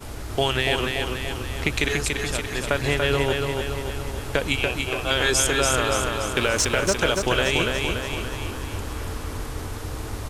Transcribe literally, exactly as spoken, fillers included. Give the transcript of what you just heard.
poner, poner ¿qué quieres escuchar? Metal género y, y una vez te la, te la descarga, te la pone ahí